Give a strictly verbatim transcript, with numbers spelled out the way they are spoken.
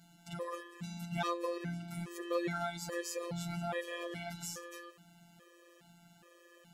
Download it. Familiarize ourselves with dynamics.